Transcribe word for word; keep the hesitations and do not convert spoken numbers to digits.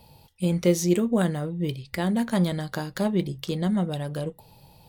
Ente ziine obwana bubiri kandi akanyana ka kabiri kiine amabara garikutukura.